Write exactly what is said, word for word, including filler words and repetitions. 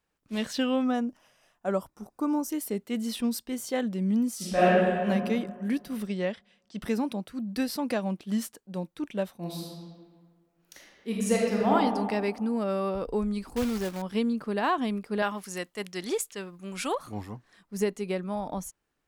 Merci Romane. Alors pour commencer cette édition spéciale des municipales, on accueille Lutte ouvrière qui présente en tout deux cent quarante listes dans toute la France. Exactement, et donc avec nous euh, au micro, nous avons Rémi Collard. Rémi Collard, vous êtes tête de liste, bonjour. Bonjour. Vous êtes également ancien